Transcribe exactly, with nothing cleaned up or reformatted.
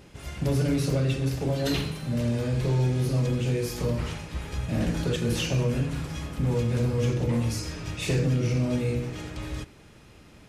Bo zremisowaliśmy z Płonią, to uznałem, że jest to ktoś, kto jest szalony, bo wiadomo, że Płoń jest świetną drużyną i